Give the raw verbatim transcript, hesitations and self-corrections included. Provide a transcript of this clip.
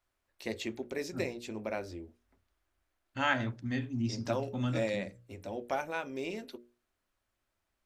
que é tipo o presidente no Brasil. Ah, é o primeiro-ministro, então, que Então, comanda tudo. é, então o parlamento